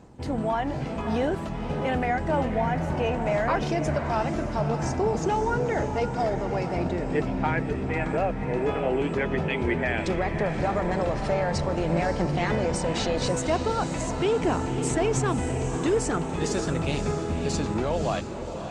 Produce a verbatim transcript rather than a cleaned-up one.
To one youth in America wants gay marriage. Our kids are the product of public schools. No wonder they poll the way they do. It's time to stand up or we're going to lose everything we have. Director of Governmental Affairs for the American Family Association. Step up, speak up, say something, do something. This isn't a game. This is real life.